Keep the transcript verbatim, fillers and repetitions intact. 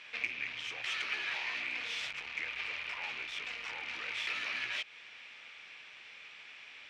Inexhaustible armies forget the promise of progress and understanding.